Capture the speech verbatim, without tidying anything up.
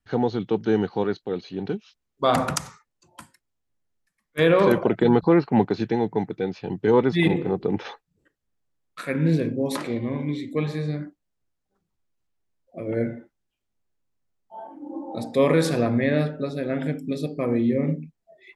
Dejamos el top de mejores para el siguiente. Va. Pero. Sí, porque en mejores como que sí tengo competencia, en peores sí. Como que no tanto. Jardines del Bosque, ¿no? No sé cuál es esa. A ver. Las Torres, Alamedas, Plaza del Ángel, Plaza Pabellón.